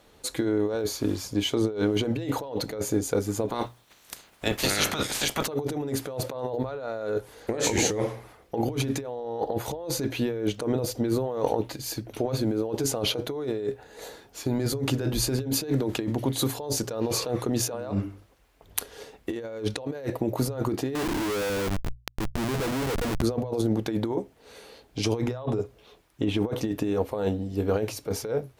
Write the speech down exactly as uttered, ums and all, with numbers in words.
Parce que ouais, c'est, c'est des choses... Euh, j'aime bien y croire en tout cas, c'est, c'est assez sympa. Et puis si je peux, si je peux te raconter mon expérience paranormale... Euh, ouais, je suis chaud. En gros, j'étais en, en France et puis euh, je dormais dans cette maison euh, hantée. C'est, pour moi, c'est une maison hantée, c'est un château et c'est une maison qui date du seizième siècle, donc il y a eu beaucoup de souffrance. C'était un ancien commissariat. Mmh. Et euh, je dormais avec mon cousin à côté. Et euh, le nuit, on mon cousin boire dans une bouteille d'eau. Je regarde et je vois qu'il était, enfin, il y avait rien qui se passait.